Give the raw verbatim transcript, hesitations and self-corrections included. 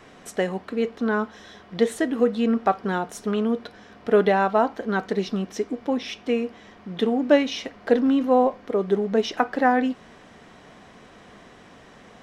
května v deset hodin patnáct minut prodávat na tržnici u pošty drůbež, krmivo pro drůbež a králík.